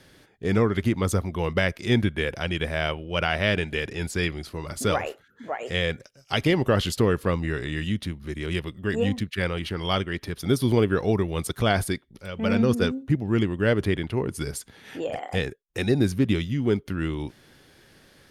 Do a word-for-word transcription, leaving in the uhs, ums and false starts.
in order to keep myself from going back into debt, I need to have what I had in debt in savings for myself. Right, right. And I came across your story from your, your YouTube video. You have a great yeah. YouTube channel. You're sharing a lot of great tips. And this was one of your older ones, a classic. Uh, but mm-hmm. I noticed that people really were gravitating towards this. Yeah. And, and in this video, you went through